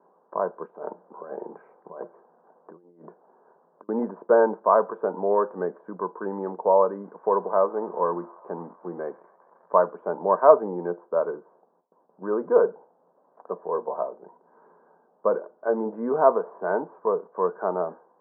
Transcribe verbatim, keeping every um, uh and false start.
five percent range. Like, do we need do we need to spend five percent more to make super premium quality affordable housing, or we can we make five percent more housing units that is really good affordable housing? But I mean, do you have a sense for for kind of